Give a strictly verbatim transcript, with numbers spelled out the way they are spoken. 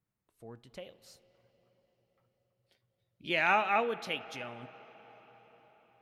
for details. Yeah, I, I would take Joan.